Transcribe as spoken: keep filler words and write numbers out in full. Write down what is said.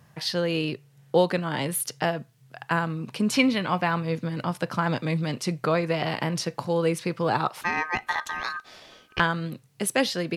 actually organised a um, contingent of our movement, of the climate movement, to go there and to call these people out, um, especially